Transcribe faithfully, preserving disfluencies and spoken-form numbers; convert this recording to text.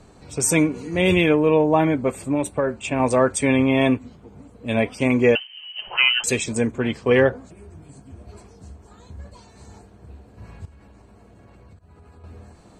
So this thing may need a little alignment, but for the most part, channels are tuning in, and I can get stations in pretty clear.